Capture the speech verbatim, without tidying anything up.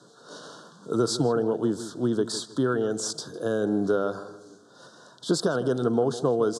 this morning, what we've we've experienced, and uh, just kind of getting emotional as